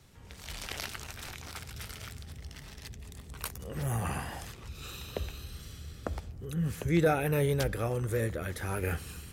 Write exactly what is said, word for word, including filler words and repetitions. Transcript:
Wieder einer jener grauen Weltalltage.